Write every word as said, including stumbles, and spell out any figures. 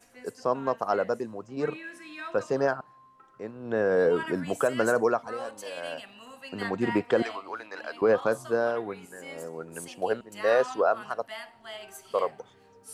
اتصنت على باب المدير، فسمع ان المكالمه اللي انا بقول لك عليها ان ان المدير بيتكلم وبيقول ان الادويه فاسده وان وان مش مهم الناس، واهم حاجه تربح.